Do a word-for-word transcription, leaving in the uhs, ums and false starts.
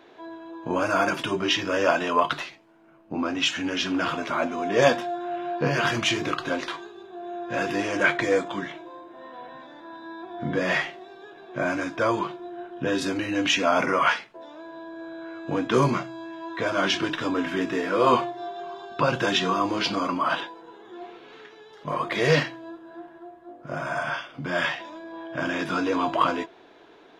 وانا عرفته باش يضيع لي وقتي ومانيش في نجم نخلط على الولاد. يا اخي مشيت قتلته. هذا هي الحكايه كل. باهي انا توا لازمني نمشي على روحي. وانتوما كان عجبتكم الفيديو بارتاجيوها مش نورمال. اوكي آه باهي انا يظل ما بقالي